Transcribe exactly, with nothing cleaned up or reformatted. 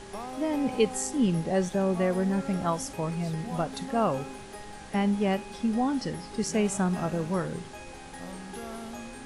Then it seemed as though there were nothing else for him but to go, and yet he wanted to say some other word.